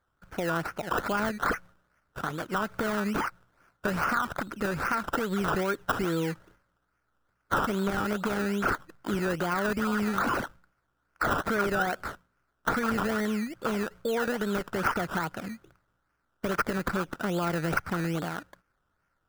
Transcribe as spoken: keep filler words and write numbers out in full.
pull off false flags, climate lockdowns. They have to, they have to resort to shenanigans, illegalities, straight up treason in order to make this stuff happen. But it's going to take a lot of us pointing it out.